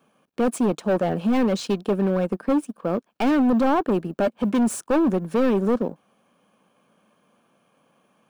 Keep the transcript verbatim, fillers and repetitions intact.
Betsy had told Aunt Hannah she had given away the crazy quilt and the doll baby, but had been scolded very little.